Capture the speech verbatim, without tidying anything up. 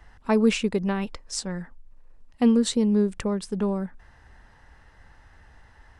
I wish you good night, sir." And Lucien moved towards the door.